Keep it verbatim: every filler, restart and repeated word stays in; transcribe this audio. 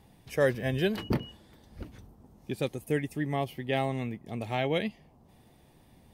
charged engine. Gets up to thirty-three miles per gallon on the on the highway.